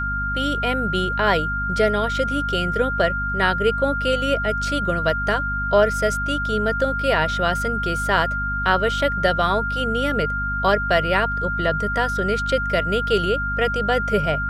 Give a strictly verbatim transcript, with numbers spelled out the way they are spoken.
PMBI जनऔषधि केंद्रों पर नागरिकों के लिए अच्छी गुणवत्ता और सस्ती कीमतों के आश्वासन के साथ आवश्यक दवाओं की नियमित और पर्याप्त उपलब्धता सुनिश्चित करने के लिए प्रतिबद्ध है।